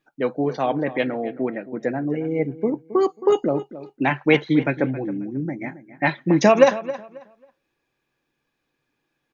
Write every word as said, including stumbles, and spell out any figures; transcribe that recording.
เดี๋ยวกูซ้อมเลยเปียโนกูเนี่ยกูจะนั่งเล่นปุ๊บปุ๊บปุ๊บแล้วนะเวทีมันจะหมุนอย่างเงี้ยนะมึงชอบเลย